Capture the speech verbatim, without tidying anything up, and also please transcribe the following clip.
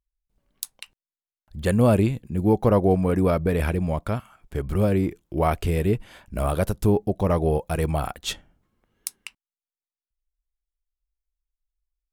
Januari nĩguo ũkoragwo mweri wa mbere harĩ mwaka, February wa kerĩ, na wa gatatũ ũkoragwo arĩ March.